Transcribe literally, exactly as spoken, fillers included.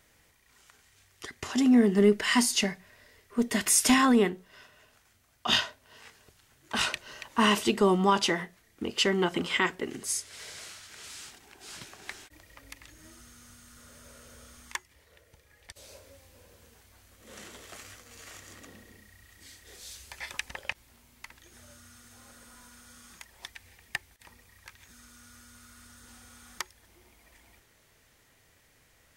They're putting her in the new pasture with that stallion. Oh, oh, I have to go and watch her, make sure nothing happens.